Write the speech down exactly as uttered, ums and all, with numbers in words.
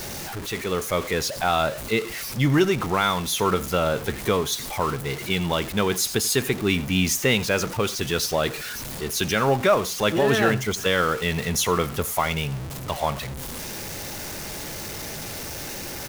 particular focus, uh, it you really ground sort of the the ghost part of it in like, no, it's specifically these things as opposed to just like it's a general ghost. Like, yeah. What was your interest there in in sort of defining the haunting?